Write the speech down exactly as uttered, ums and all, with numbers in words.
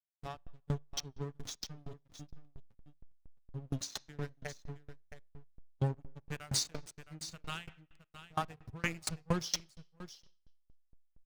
not known to words, to words, Holy Spirit, Lord, we commit ourselves to you tonight, tonight, God, in praise and worship and worship.